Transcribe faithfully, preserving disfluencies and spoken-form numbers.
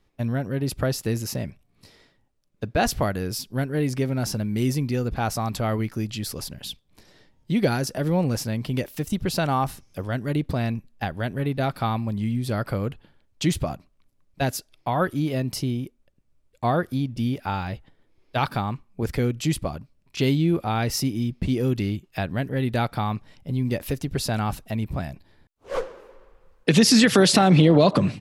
and Rent Ready's price stays the same. The best part is Rent Ready's given us an amazing deal to pass on to our weekly Juice listeners. You guys, everyone listening, can get fifty percent off a Rent Ready plan at rent ready dot com when you use our code JuicePod. That's R E N T R E D I dot com with code JuicePod, J U I C E P O D at rent ready dot com, and you can get fifty percent off any plan. If this is your first time here, welcome.